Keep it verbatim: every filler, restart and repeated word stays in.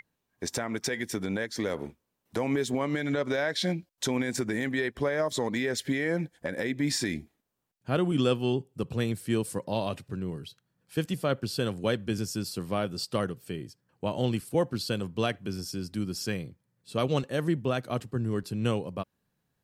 It's time to take it to the next level. Don't miss one minute of the action. Tune into the N B A playoffs on E S P N and A B C. How do we level the playing field for all entrepreneurs? fifty-five percent of white businesses survive the startup phase, while only four percent of black businesses do the same. So I want every black entrepreneur to know about